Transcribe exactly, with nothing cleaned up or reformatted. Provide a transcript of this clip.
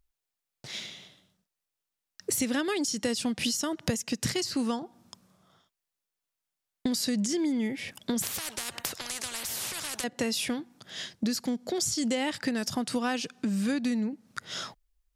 C'est vraiment une citation puissante parce que très souvent, on se diminue, on s'adapte, on est dans la suradaptation de ce qu'on considère que notre entourage veut de nous.